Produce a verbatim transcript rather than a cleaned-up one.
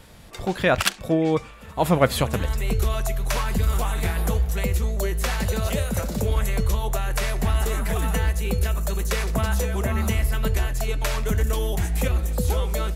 Pro créatif, pro... Enfin bref, sur tablette.